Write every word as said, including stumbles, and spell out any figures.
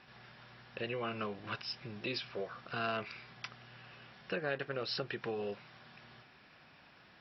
and you want to know what's these for. Um, I think I never know some people